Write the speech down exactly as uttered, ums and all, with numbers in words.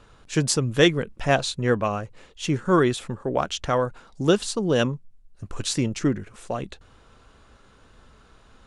Should some vagrant pass nearby, she hurries from her watchtower, lifts a limb, and puts the intruder to flight.